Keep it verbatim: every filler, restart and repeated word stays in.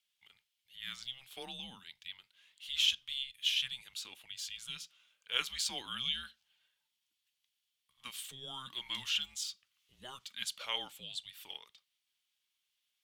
And he hasn't even fought a lower rank demon. He should be shitting himself when he sees this. As we saw earlier, the four emotions weren't as powerful as we thought.